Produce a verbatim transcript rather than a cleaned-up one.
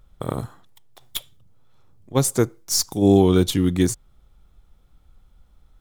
Uh, what's that school that you would get